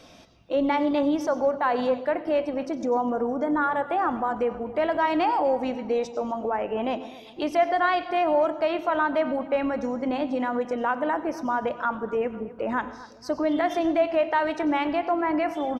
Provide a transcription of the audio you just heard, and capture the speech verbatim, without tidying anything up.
इन्ना ही नहीं सगों ढाई एकड़ खेत विच जो अमरूद अनार अते अंबां दे बूटे लगाए ने वो भी विदेश तो मंगवाए गए ने। इस तरह इत्थे होर कई फलों के बूटे मौजूद ने जिन्हां विच अलग अलग किस्मां दे अंब दे बूटे हैं। सुखविंदर सिंह दे खेतां विच महंगे तो महंगे फ्रूट